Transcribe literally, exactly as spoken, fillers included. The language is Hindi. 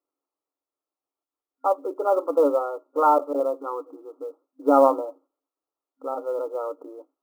अब इतना तो पता होगा क्लास वगैरह क्या होती है, जैसे जावा में क्लास वगैरह क्या होती है।